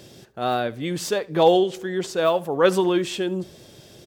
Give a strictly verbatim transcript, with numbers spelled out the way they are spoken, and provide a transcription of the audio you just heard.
Uh, if you set goals for yourself or resolutions,